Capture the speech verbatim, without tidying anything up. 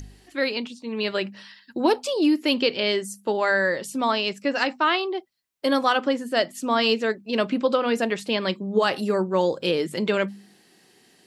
It's very interesting to me of like, what do you think it is for sommeliers? Because I find in a lot of places that sommeliers are, you know, people don't always understand like what your role is and don't